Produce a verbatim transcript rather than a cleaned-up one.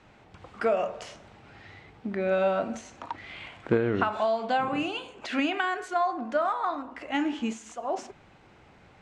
Good. Good. Very. How old are we? Three months old dog. And he's so small.